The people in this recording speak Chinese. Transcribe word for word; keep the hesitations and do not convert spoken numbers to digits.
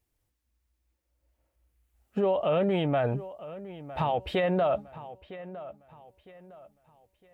若儿女们跑偏了，跑偏了，跑偏了。